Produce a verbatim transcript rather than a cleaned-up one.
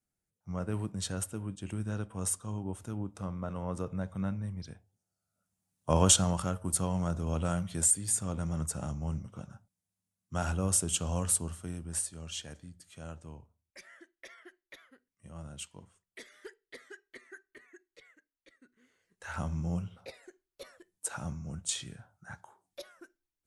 اومده بود نشسته بود جلوی در پاسگاه و گفته بود تا منو آزاد نکنن نمیره. آقاشم آخر کوتاه اومد و حالا هم که سی سال منو تحمل میکنه. مهلاس چهار سرفه بسیار شدید کرد و میانش گفت تحمل تحمل چیه؟ نگو.